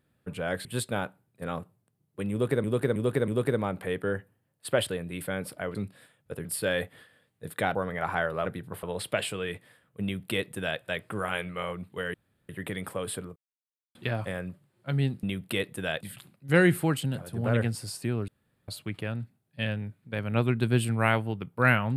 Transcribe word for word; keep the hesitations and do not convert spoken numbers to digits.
Jackson, just not, you know, when you look at them, you look at them, you look at them, you look at them on paper, especially in defense, I would, but they'd say they've got performing at a higher level to be profitable, especially when you get to that, that grind mode where you're getting closer to the, yeah. And I mean, you get to that. Very fortunate to win against the Steelers last weekend, and they have another division rival, the Browns.